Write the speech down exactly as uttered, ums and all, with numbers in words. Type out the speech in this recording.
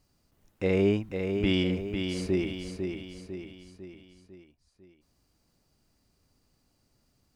A, A, B, B, C, C, C, C, C.